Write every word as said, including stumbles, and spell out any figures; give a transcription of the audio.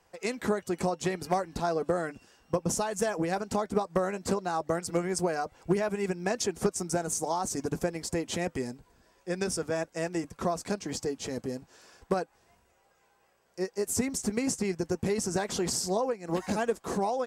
incorrectly called James Martin Tyler Byrne. But besides that, we haven't talked about Byrne until now. Byrne's moving his way up. We haven't even mentioned Futsum Zena Selassie, the defending state champion in this event and the cross-country state champion. But it, it seems to me, Steve, that the pace is actually slowing and we're kind of crawling